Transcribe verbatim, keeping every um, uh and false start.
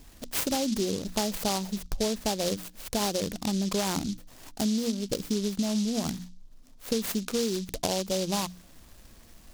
What should I do if I saw his poor feathers scattered on the ground, and knew that he was no more? So she grieved all day long.